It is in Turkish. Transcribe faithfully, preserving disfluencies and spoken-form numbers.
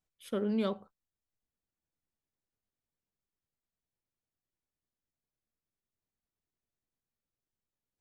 Sorun yok.